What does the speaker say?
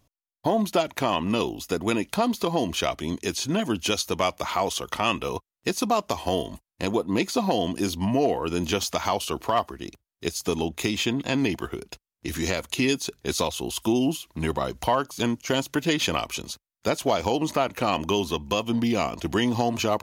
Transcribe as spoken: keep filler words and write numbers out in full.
Homes dot com knows that when it comes to home shopping, it's never just about the house or condo. It's about the home. And what makes a home is more than just the house or property. It's the location and neighborhood. If you have kids, it's also schools, nearby parks, and transportation options. That's why Homes dot com goes above and beyond to bring home shoppers